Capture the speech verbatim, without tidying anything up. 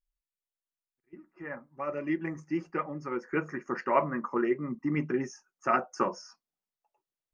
Rilke war der Lieblingsdichter unseres kürzlich verstorbenen Kollegen Dimitris Tsatsos.